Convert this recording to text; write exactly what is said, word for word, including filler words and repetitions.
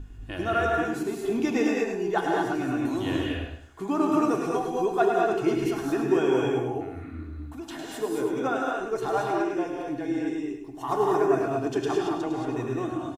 예. 그 나라의 그리스도인이 공개되는 일이 아니야, 상에는. 예, 예. 그거는 그러니까 그거, 그거까지는 개입해서 안 되는 거예요. 음. 그게 자연스러운 거예요. 우리가, 우리가 사람이 굉장히 그 과로를 해가지고 며칠 잠을 못 자고 하게 되면은